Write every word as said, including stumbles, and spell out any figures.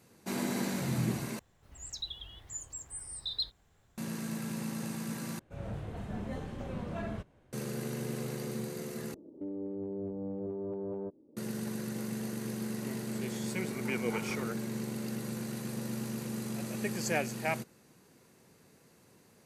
Seems to be a little bit shorter. I think this has half